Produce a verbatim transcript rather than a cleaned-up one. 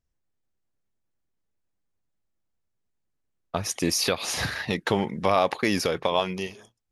Ah, c'était sûr. Et comme... bah, après, ils auraient pas ramené.